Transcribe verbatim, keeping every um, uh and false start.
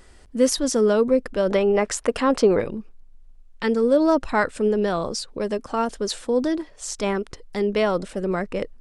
This was a low brick building next the counting room, and a little apart from the mills, where the cloth was folded, stamped, and baled for the market.